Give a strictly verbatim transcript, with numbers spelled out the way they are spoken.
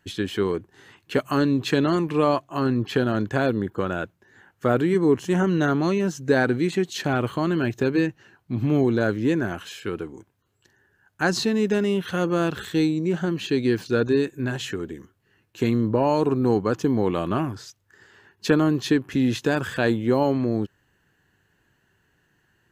شد که آنچنان را آنچنانتر می کند و روی بطری هم نمایی از درویش چرخان مکتب مولویه نقش شده بود. از شنیدن این خبر خیلی هم شگفت زده نشدیم که این بار نوبت مولاناست. چنانچه پیشتر خیام و